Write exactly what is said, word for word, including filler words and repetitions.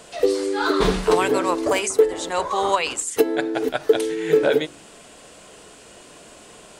I want to go to a place where there's no boys. That means